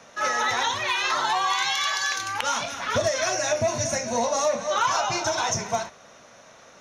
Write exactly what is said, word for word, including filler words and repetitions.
嗱，佢哋而家兩鋪決勝負好唔好？睇下邊種大懲罰。